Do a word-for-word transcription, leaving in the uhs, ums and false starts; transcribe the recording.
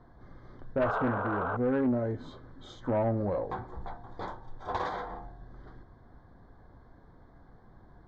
That's going to be a very nice, strong weld.